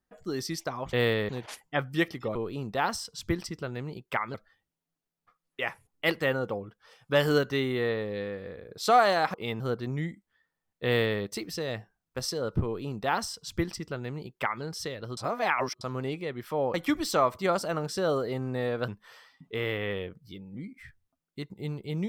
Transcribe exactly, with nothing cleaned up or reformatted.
i sidste afsnit øh, er virkelig godt på en af deres spiltitler, nemlig i gammelt. Ja, alt andet er dårligt. Hvad hedder det? Øh, så er en hedder det ny øh, tv-serie baseret på en af deres spiltitler, nemlig i gammel serie, der hedder Survivors, som man ikke, at vi får. Og Ubisoft, de har også annonceret en, øh, hvad, øh, en ny, en, en, en ny